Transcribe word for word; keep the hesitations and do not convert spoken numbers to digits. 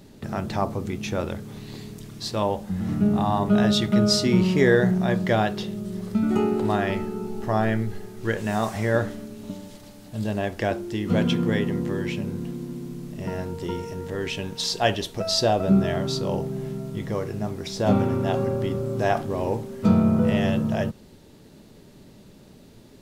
on top of each other. So um, as you can see here, I've got my prime written out here, and then I've got the retrograde inversion and the inversion. I just put seven there, so you go to number seven and that would be that row, and I